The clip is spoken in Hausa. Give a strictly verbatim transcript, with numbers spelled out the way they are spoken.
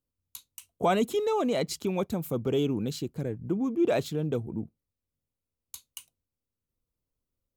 Kwanaki nawa ne a cikin watan Fabrairu na shekarar dubu biyu da ashirin da hudu?